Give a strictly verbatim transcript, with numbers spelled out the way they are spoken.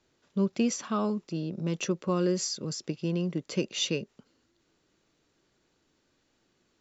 notice how the metropolis was beginning to take shape